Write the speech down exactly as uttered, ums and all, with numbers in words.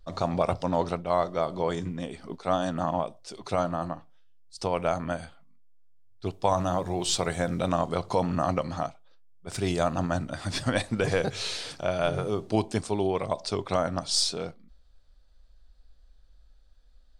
man kan bara på några dagar gå in i Ukraina och att ukrainarna står där med tulpaner och rosor i händerna och välkomnar de här befriarna. Men det är, eh, Putin förlorar alltså Ukrainas eh,